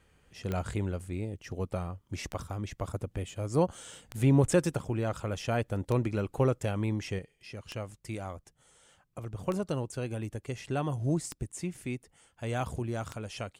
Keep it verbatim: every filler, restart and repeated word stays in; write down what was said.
של האחים לוי, את שורות המשפחה, משפחת הפשע הזו, והיא מוצאת את החוליה החלשה, את אנטון, בגלל כל הטעמים ש, שעכשיו תיארת. אבל בכל זאת אני רוצה רגע להתעקש למה הוא ספציפית היה החוליה החלשה, כי